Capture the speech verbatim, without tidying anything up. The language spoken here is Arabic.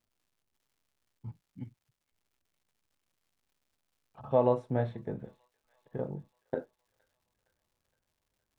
خلاص ماشي كده. يلا.